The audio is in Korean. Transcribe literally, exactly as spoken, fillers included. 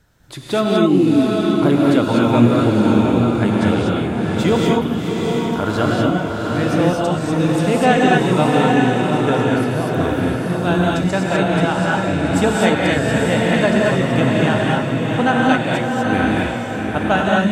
직장 가입자 건강 가입자 지역도 다르잖아요. 그래서 세 가지 건강보험을 구별을 했어요. 하나는 직장 가입자, 지역 가입자 있는데 세 가지가 어떻게 보면 호남 가입자 있어요. 아빠는